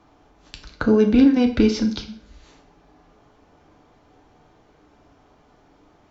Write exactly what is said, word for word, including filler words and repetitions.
колыбельные песенки